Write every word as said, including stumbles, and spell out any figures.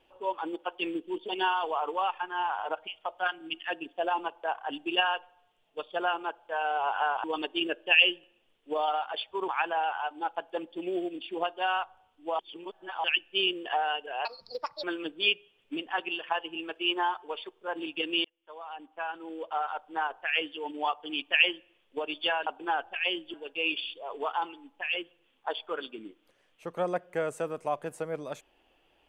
أن نقدم نفوسنا وأرواحنا رخيصة من أجل سلامة البلاد وسلامة ومدينة تعز، وأشكر على ما قدمتموه من شهداء وسمتنا مستعدين المزيد من أجل هذه المدينة. وشكرا للجميع سواء كانوا أبناء تعز ومواطني تعز ورجال أبناء تعز وجيش وأمن تعز. أشكر الجميع. شكرا لك سيادة العقيد سمير الأشقر.